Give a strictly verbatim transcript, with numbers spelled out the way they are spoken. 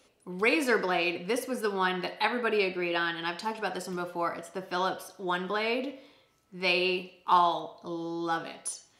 Razor blade, this was the one that everybody agreed on, and I've talked about this one before. It's the Philips One Blade. They all love it.